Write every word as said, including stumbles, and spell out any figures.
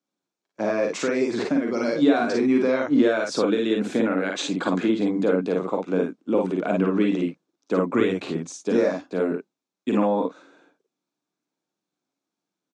uh, trade kind of going to yeah, continue there? Yeah, so Lily and Finn are actually competing. They're, they have a couple of lovely, and they're really, they're great kids. They're, yeah. They're, you know,